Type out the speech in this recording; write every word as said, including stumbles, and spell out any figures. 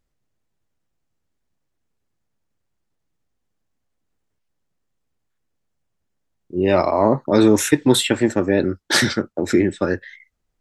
Ja, also fit muss ich auf jeden Fall werden. Auf jeden Fall.